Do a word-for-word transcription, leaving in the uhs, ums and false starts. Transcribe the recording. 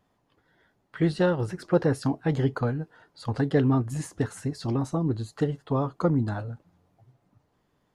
Plusieurs exploitations agricoles sont également dispersées sur l'ensemble du territoire communal.